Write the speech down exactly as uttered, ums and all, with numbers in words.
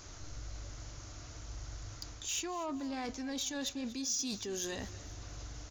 че блядь ты начнешь меня бесить уже